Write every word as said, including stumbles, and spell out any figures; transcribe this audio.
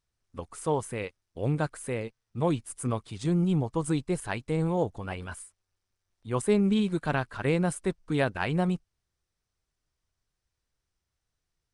独創性、音楽性のいつつの基準に基づいて採点を行います。予選リーグから華麗なステップやダイナミック